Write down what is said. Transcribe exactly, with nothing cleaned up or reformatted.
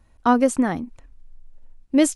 August ninth. Mister